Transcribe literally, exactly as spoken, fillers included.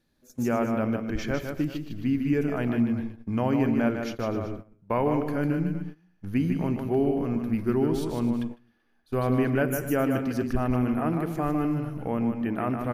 Jahren damit beschäftigt, wie wir einen neuen Melkstall bauen können, wie und wo und wie groß. Und so haben wir im letzten Jahr mit diesen Planungen angefangen und den Antrag